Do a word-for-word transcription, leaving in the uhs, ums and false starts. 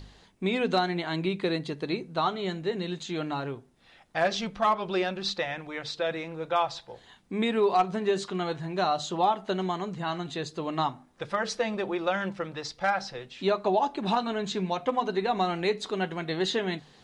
మీరు దానిని అంగీకరించితిరి, దాని యందే నిలిచి ఉన్నారు. As you probably understand, we are studying the gospel. మీరు అర్థం చేసుకున్న విధంగా సువార్తను మనం ధ్యానం చేస్తూ ఉన్నాం. The first thing that we learn from this passage, ఈ యొక్క వాక్య భాగం నుంచి మొట్టమొదటిగా మనం నేర్చుకున్నటువంటి విషయం